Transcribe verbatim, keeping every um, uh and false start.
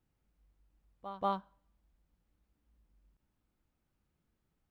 八。